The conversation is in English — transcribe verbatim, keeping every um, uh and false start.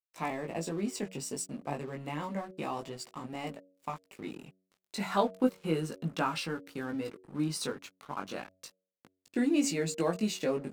hired as a research assistant by the renowned archaeologist Ahmed Fakhri to help with his Dashur Pyramid research project. During these years, Dorothy showed